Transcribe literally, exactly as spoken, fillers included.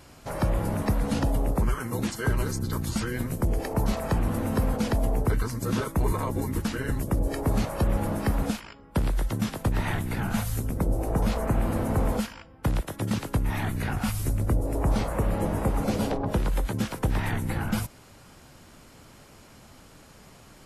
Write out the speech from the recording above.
Ohne Ende ums Her, er ist nicht abzusehen. Hacker sind sehr wertvoll, aber unbequem. Hacker. Hacker. Hacker.